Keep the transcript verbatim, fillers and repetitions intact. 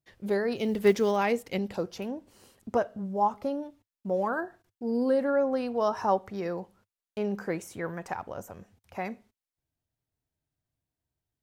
very individualized in coaching, but walking more literally will help you increase your metabolism, okay?